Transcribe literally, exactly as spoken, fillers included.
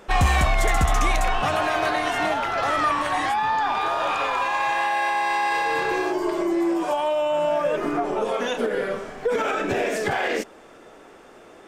Goodness gracious!